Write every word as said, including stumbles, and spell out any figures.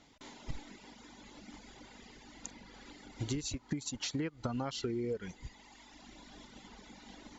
десять тысяч лет до нашей эры